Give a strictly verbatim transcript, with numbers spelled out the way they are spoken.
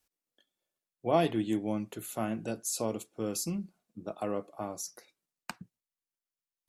“Why do you want to find that sort of person?” the Arab asked.